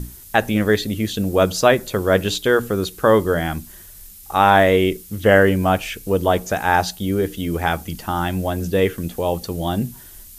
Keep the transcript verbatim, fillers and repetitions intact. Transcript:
at the University of Houston website to register for this program, I very much would like to ask you if you have the time Wednesday from twelve to one